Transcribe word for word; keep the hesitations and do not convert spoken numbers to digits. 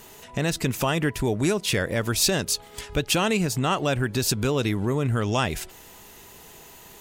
and has confined her to a wheelchair ever since. But Johnny has not let her disability ruin her life.